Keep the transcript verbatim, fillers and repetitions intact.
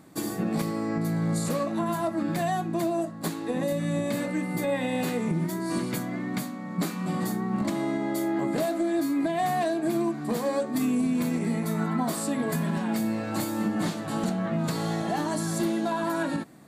So I remember every face of every man who put me in. Come on, sing it with me now. I see my